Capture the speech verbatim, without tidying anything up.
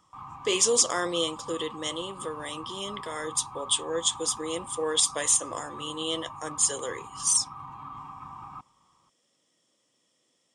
Basil's army included many Varangian guards, while George was reinforced by some Armenian auxiliaries.